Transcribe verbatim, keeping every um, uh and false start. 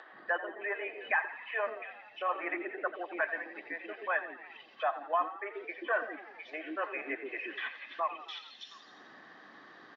doesn't really capture the reality in the post-pandemic situation when the one page itself needs a reinvention. Now,